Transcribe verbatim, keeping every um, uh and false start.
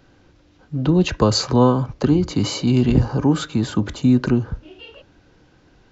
дочь посла третья серия русские субтитры